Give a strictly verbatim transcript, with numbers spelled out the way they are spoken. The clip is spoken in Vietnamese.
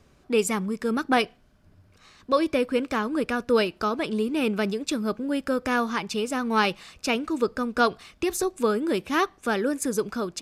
để giảm nguy cơ mắc bệnh. Bộ Y tế khuyến cáo người cao tuổi có bệnh lý nền và những trường hợp nguy cơ cao hạn chế ra ngoài, tránh khu vực công cộng, tiếp xúc với người khác và luôn sử dụng khẩu trang.